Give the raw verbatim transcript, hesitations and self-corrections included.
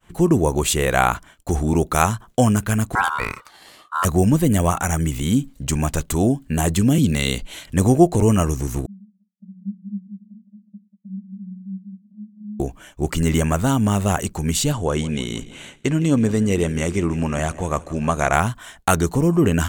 kundu gwa gucera, kuhuruka ona kana kuibe. Naguo muthenya wa Aramithi, Jumatatu na Jumaine ni gugukorwo na ruthuthu gukinyiria mathaa ma thaa ikumi cia hwaini. Ino niyo mithenya iria miagiriru muno ya kwaga kumagara angikorwo nduri na